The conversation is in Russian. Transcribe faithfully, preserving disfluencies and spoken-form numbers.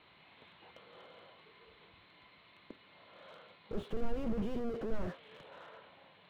Установи будильник на